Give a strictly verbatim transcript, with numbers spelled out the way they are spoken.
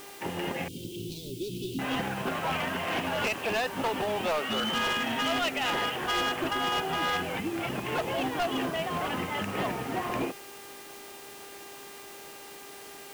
International bulldozer. Oh my God.